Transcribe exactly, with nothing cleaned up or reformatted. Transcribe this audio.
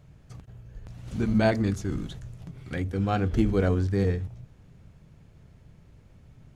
The magnitude, like the amount of people that was there.